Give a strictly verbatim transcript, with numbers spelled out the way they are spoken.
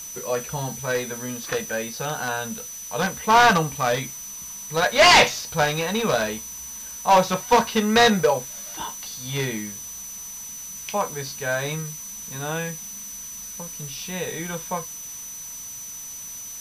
I can't play the RuneScape beta, and I don't plan on play, play yes, playing it anyway. Oh, it's a fucking member. Oh, fuck you. Fuck this game, you know. Fucking shit. Who the fuck?